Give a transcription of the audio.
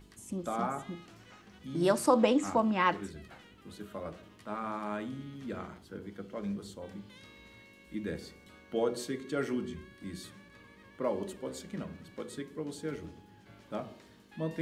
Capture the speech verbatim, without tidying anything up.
Sim, tá, sim, sim. E, e eu sou bem esfomeada. Por exemplo, você fala tá, e a, você vai ver que a tua língua sobe e desce. Pode ser que te ajude isso. Para outros pode ser que não, mas pode ser que para você ajude, tá? Mantenha